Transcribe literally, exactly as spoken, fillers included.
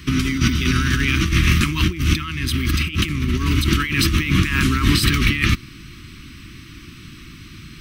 new beginner area. And what we've done is we've taken the world's greatest big bad rebel steel kit